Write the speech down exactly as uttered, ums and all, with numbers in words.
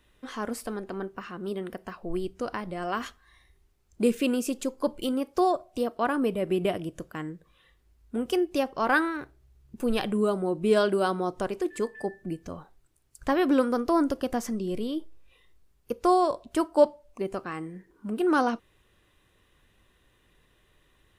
harus teman-teman pahami dan ketahui itu adalah definisi cukup ini tuh tiap orang beda-beda gitu kan. Mungkin tiap orang punya dua mobil, dua motor itu cukup gitu. Tapi belum tentu untuk kita sendiri itu cukup gitu kan. Mungkin malah